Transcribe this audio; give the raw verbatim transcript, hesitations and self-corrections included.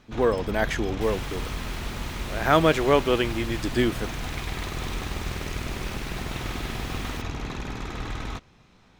world, an actual world building. How much world building do you need to do for